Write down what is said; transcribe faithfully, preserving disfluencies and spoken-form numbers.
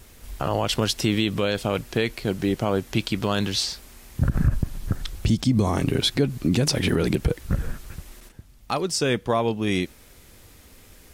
I don't watch much T V, but if I would pick, it would be probably Peaky Blinders. Peaky Blinders. Good. That's actually a really good pick. I would say probably